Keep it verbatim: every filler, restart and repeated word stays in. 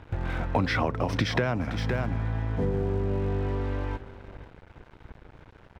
und schaut auf die Sterne. Die Sterne.